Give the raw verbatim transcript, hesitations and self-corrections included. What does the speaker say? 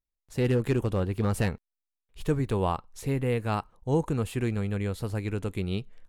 聖霊を受けることはできません。人々は聖霊が多くの種類の祈りを捧げるときに